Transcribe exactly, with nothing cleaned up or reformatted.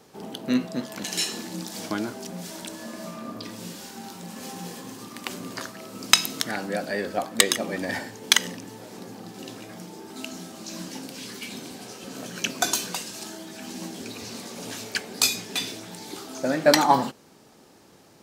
Mm, mm, mm. Buena. Ah, lihat ayo sok deh sampai ini. Teman-teman oh.